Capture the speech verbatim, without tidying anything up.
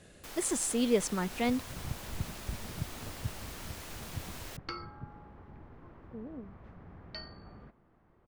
This is serious, my friend. Ooh.